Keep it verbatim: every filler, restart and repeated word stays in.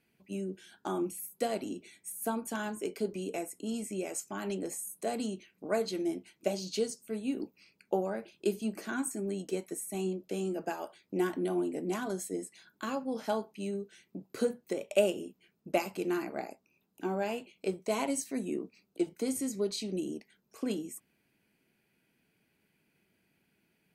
you um, study. Sometimes it could be as easy as finding a study regimen that's just for you. Or if you constantly get the same thing about not knowing analysis, I will help you put the A back in I R A C. All right? If that is for you, if this is what you need, please